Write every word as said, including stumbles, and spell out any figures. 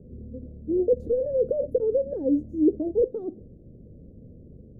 我求你们快找着奶昔好不好？